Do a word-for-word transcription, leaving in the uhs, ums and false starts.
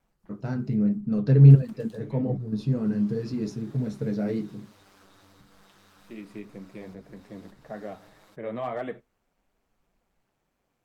importante y no, en- no termino de entender cómo funciona, entonces sí estoy como estresadito. Sí, sí, te entiendo, te entiendo, qué caga. Pero no, hágale